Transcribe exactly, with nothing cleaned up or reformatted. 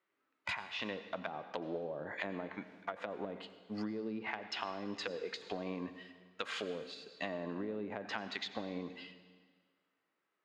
passionate about the lore, and like I felt like really had time to explain the Force, and really had time to explain